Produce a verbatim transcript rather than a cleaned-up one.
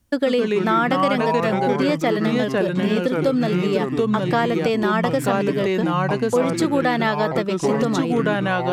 നാടകരംഗത്ത് പുതിയ ചലനങ്ങൾക്ക് നേതൃത്വം നൽകിയ അക്കാലത്തെ നാടക സമിതികൾക്ക് ഒഴിച്ചുകൂടാനാകാത്ത വ്യക്തിത്വമായി